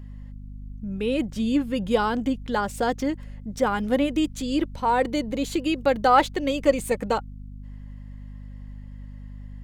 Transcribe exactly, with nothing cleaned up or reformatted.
में जीव विज्ञान दी क्लासा च जानवरें दी चीर फाड़ दे द्रिश्श गी बर्दाश्त नेईं करी सकदा।